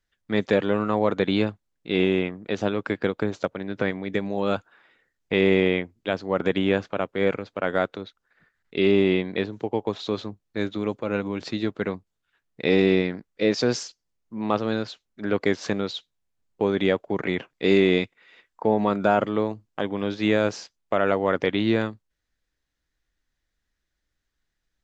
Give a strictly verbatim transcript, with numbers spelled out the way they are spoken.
meterlo en una guardería. Eh, es algo que creo que se está poniendo también muy de moda, eh, las guarderías para perros, para gatos. Eh, es un poco costoso, es duro para el bolsillo, pero eh, eso es más o menos lo que se nos podría ocurrir. Eh, como mandarlo algunos días para la guardería.